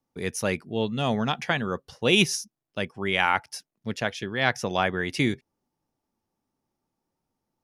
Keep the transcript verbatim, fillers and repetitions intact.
It's like, well, no, we're not trying to replace like React, which actually React's a library too.